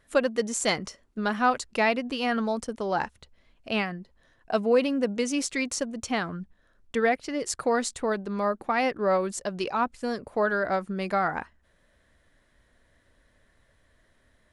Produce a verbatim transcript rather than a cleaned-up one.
foot of the descent, the mahout guided the animal to the left, and, avoiding the busy streets of the town, directed its course toward the more quiet roads of the opulent quarter of Megara.